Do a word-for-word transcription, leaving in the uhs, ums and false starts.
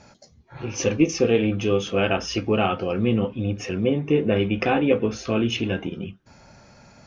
Il servizio religioso era assicurato, almeno inizialmente, dai vicari apostolici latini.